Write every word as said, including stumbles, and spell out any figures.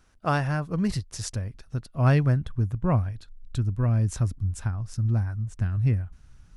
I have omitted to state that I went with the bride to the bride's husband's house and lands down here.